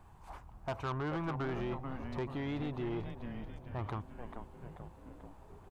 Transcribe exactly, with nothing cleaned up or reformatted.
After removing the bougie, take your E D D and confirm.